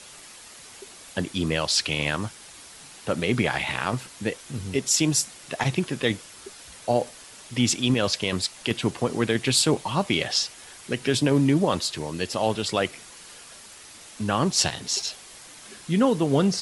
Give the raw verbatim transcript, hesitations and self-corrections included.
an email scam, but maybe I have. Mm-hmm. It seems, I think that they all these email scams get to a point where they're just so obvious. Like there's no nuance to them. It's all just like nonsense. You know, the ones